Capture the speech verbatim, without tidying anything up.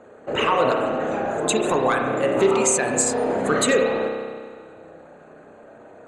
Paladine, two for one at fifty cents for two.